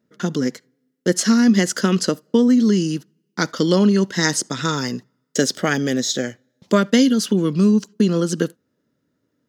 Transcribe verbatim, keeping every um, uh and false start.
republic, the time has come to fully leave our colonial past behind, says Prime Minister. Barbados will remove Queen Elizabeth